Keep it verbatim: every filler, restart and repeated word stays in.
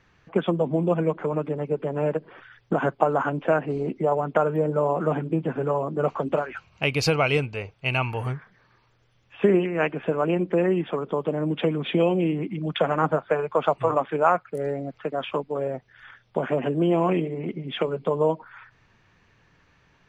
que son dos mundos en los que uno tiene que tener las espaldas anchas y, y aguantar bien los, los envites de, lo, de los contrarios. Hay que ser valiente en ambos, ¿eh? Sí, hay que ser valiente y sobre todo tener mucha ilusión y, y muchas ganas de hacer cosas por la ciudad, que en este caso pues pues es el mío y, y sobre todo